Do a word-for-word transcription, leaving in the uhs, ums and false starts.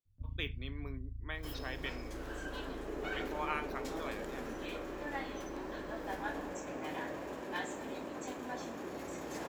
ติดนี่มึงแม่งใช้เป็นเป็นข้ออ้างครั้งเท่าไหร่เนี่ย